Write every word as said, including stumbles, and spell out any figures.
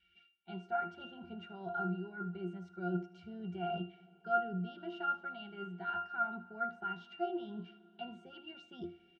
and start taking control of your business growth today. Go to the michelle fernandez dot com forward slash training and save your seat.